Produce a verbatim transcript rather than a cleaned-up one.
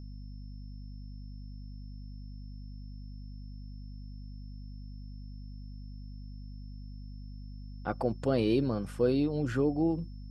Acompanhei, mano. Foi um jogo